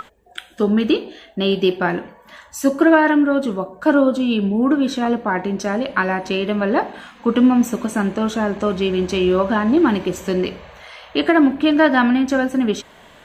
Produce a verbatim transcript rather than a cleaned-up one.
తొమ్మిది నెయ్యి దీపాలు. శుక్రవారం రోజు ఒక్కరోజు ఈ మూడు విషయాలు పాటించాలి. అలా చేయడం వల్ల కుటుంబం సుఖ సంతోషాలతో జీవించే యోగాన్ని మనకిస్తుంది. ఇక్కడ ముఖ్యంగా గమనించవలసిన విషయం